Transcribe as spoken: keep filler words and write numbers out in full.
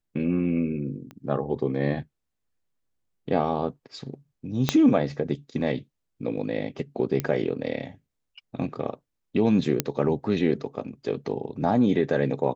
うーん、なるほどね。いやー、そう、にじゅうまいしかできないのもね、結構でかいよね。なんか、よんじゅうとかろくじゅうとかになっちゃうと、何入れたらいいのか